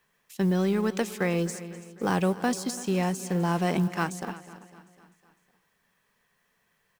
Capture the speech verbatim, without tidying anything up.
Familiar with the phrase, La ropa sucia se lava en casa.